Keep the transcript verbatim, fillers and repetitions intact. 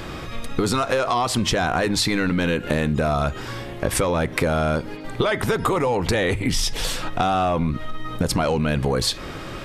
It was an awesome chat. I hadn't seen her in a minute, and uh, I felt like uh, like the good old days. Um, that's my old man voice.